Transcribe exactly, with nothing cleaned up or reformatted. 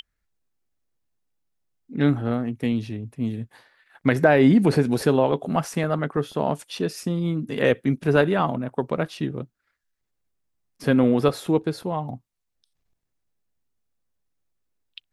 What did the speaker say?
Aham, entendi, entendi. Mas daí você, você loga com uma senha da Microsoft, assim, é empresarial, né? Corporativa. Você não usa a sua pessoal.